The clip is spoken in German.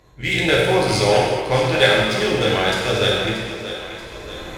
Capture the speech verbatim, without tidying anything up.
Wie in der Vorsaison konnte der amtierende Meister sein